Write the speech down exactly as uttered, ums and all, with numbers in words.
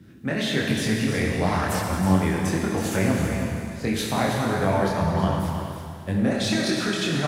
Medishare can save you a lot of money. The typical family saves five hundred dollars a month. And Medishare is a Christian health